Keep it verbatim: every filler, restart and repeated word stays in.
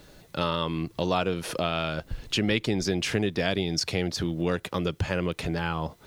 Um, a lot of uh, Jamaicans and Trinidadians came to work on the Panama Canal